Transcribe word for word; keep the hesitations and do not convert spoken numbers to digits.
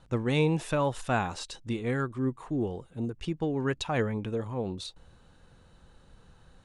The rain fell fast, the air grew cool, and the people were retiring to their homes.